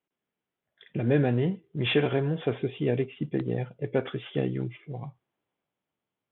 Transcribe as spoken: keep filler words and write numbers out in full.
La même année, Michel Reymond s'associe à Alexis Peyer et Patricia Young-Flora.